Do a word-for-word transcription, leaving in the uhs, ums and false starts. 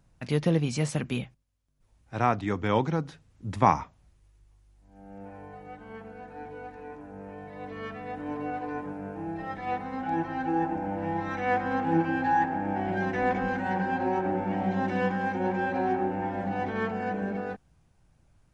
Radio televizija Srbije. Radio Beograd dva.